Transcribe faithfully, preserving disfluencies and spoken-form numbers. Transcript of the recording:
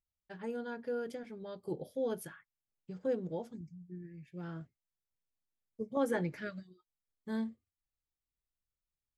还有那个叫什么《古惑仔》，也会模仿他们，是吧？《古惑仔》你看过吗？嗯，